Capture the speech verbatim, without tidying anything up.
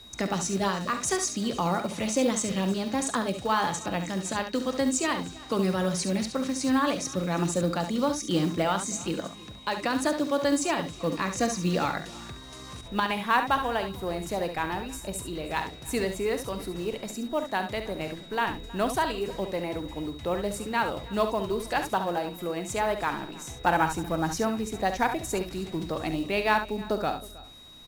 Capacidad. Access V R ofrece las herramientas adecuadas para alcanzar tu potencial, con evaluaciones profesionales, programas educativos y empleo asistido. Alcanza tu potencial con Access V R. Manejar bajo la influencia de cannabis es ilegal. Si decides consumir, es importante tener un plan. No salir o tener un conductor designado. No conduzcas bajo la influencia de cannabis. Para más información, visita traffic safety punto n y punto gov.